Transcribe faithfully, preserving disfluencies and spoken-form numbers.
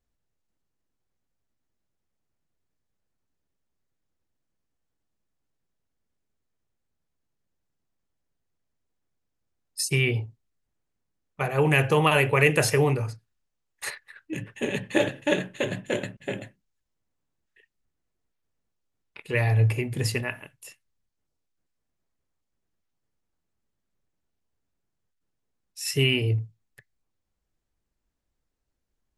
Sí, para una toma de cuarenta segundos. Claro, qué impresionante. Sí,